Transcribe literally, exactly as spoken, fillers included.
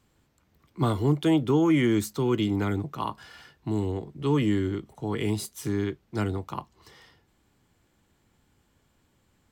まあ、本当にどういうストーリーになるのか、もうどういうこう演出なるのか、